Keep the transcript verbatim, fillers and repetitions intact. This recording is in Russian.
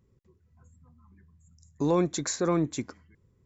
лунтик срунтик